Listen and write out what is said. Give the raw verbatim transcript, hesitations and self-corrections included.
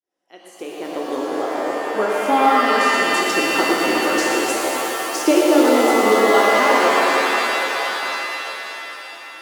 At stake at the local level, we're far more sensitive to public universities. State governments